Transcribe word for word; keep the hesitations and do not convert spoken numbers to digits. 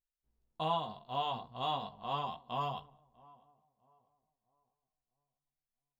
ああ、ああ、ああ、ああ。